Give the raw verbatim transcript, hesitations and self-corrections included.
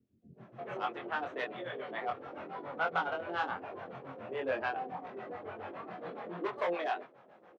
สามสิบห้าเซนนี่เลยเห็นไหมครับหน้าตาด้านหน้านี่เลยฮะรูปทรงเนี่ย